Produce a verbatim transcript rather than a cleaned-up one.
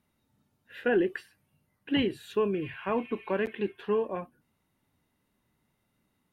Felix, please show me how to correctly throw a